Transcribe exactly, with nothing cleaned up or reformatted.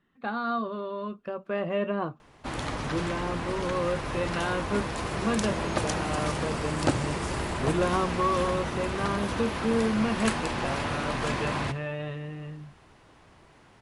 घटाओं का पहरा, गुलाबों से नाजुक महकता बदन है, गुलाबों से नाजुक महकता बदन है।